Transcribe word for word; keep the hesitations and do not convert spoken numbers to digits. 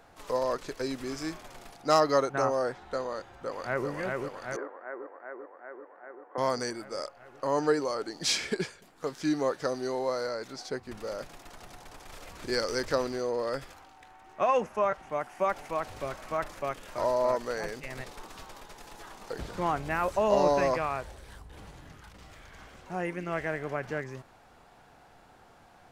Oh, okay. Are you busy? No, I got it. No. Don't worry. Don't worry. Don't worry. Don't worry. Don't worry. Oh, I needed that. Oh, I'm reloading. A few might come your way. Eh? Just check your back. Yeah, they're coming your way. Oh, fuck, fuck, fuck, fuck, fuck, fuck, fuck, fuck. Oh, fuck. Man. God damn it. Okay. Come on, now. Oh, oh, thank God. Oh, even though I gotta go by Jugsy.